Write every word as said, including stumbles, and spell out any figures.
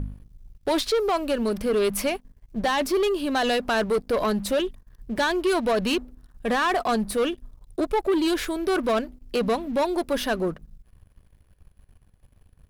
পশ্চিমবঙ্গের মধ্যে রয়েছে দার্জিলিং হিমালয় পার্বত্য অঞ্চল, গাঙ্গেয় বদ্বীপ, রাঢ় অঞ্চল, উপকূলীয় সুন্দরবন এবং বঙ্গোপসাগর।